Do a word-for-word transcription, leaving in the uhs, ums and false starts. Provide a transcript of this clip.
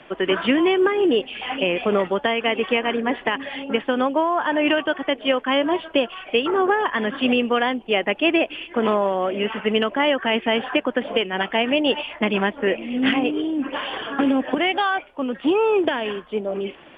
ということでじゅうねんまえに、えー、この母体が出来上がりました。でその後あのいろいろと形を変えまして、で今はあの市民ボランティアだけでこの夕涼みの会を開催して今年でななかいめになります。はい、あのこれがこの深大寺の日